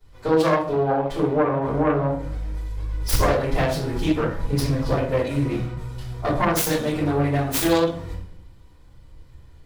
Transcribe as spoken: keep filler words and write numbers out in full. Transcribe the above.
Goes off the wall to Wardle, and Wardle slightly catches the keeper. He's going to collect that easy. Opponents making their way down the field.